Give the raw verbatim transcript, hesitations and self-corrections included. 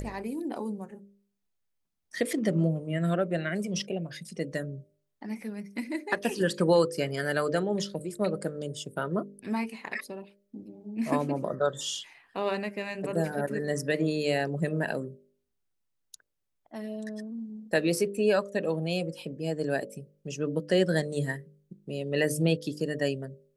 عليهم لأول مرة. خفة دمهم يا نهار ابيض، انا عندي مشكلة مع خفة الدم. أنا كمان. حتى في الارتباط يعني انا لو دمه مش خفيف ما بكملش، فاهمة؟ معاكي حق بصراحة. اه ما بقدرش. اه أنا كمان برضه ده فكرة. بالنسبة لي مهمة قوي. أم، طب يا ستي، ايه اكتر اغنية بتحبيها دلوقتي مش بتبطلي تغنيها، م- ملازماكي كده دايما؟